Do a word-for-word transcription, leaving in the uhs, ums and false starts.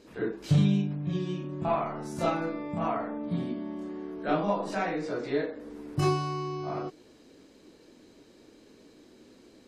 是 T 一二三二一，然后下一个小节啊。